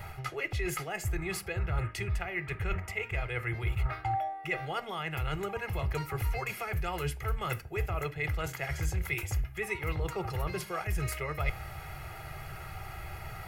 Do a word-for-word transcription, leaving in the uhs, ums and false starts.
which is less than you spend on Too Tired to Cook takeout every week. Get one line on Unlimited Welcome for forty-five dollars per month with AutoPay plus taxes and fees. Visit your local Columbus Verizon store by